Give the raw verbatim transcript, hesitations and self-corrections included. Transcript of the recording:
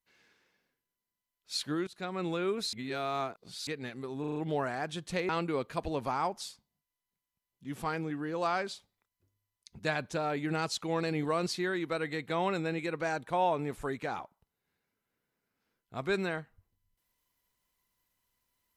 Screws coming loose. Uh, getting a little more agitated. Down to a couple of outs. You finally realize that uh, you're not scoring any runs here. You better get going, and then you get a bad call, and you freak out. I've been there.